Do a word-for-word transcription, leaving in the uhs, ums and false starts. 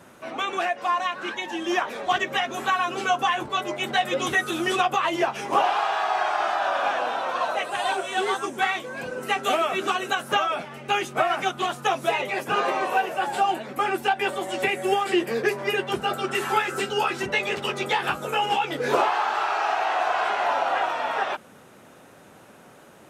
Vamos reparar aqui quem de lia. Pode perguntar lá no meu bairro quando que teve duzentos mil na Bahia. Secretaria manda bem. Setor de visualização. Então espera que eu trouxe também. Sem questão de visualização, mas não sabia, eu sou sujeito homem. Espírito Santo desconhecido hoje tem grito de guerra com meu nome.